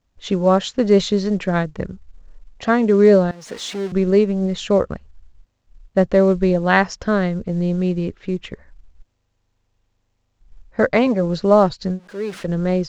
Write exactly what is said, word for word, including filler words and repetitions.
She washed the dishes and dried them, trying to realize that she would be leaving this shortly, that there would be a last time in the immediate future. Her anger was lost in grief and amazement.